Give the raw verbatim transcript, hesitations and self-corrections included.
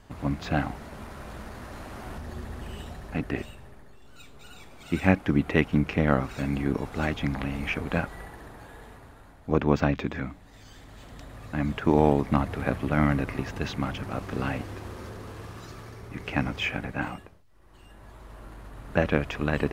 upon sound. I did. He had to be taken care of, and you obligingly showed up. What was I to do? I am too old not to have learned at least this much about the light. You cannot shut it out. Better to let it